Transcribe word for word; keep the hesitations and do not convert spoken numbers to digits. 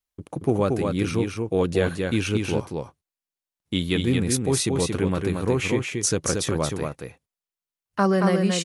купувати їжу, їжу, одяг і житло. І житло. І єдиний, єдиний спосіб отримати гроші – це працювати. Але навіщо